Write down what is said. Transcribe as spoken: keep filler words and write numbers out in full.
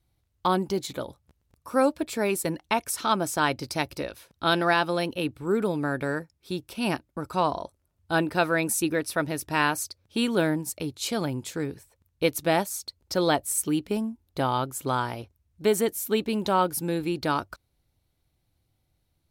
On digital, Crowe portrays an ex-homicide detective unraveling a brutal murder he can't recall. Uncovering secrets from his past, he learns a chilling truth. It's best to let sleeping dogs lie. Visit sleeping dogs movie dot com.